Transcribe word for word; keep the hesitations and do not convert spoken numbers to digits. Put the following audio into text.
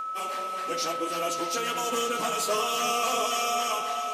یک شب گذر از کوچه بابل پرستان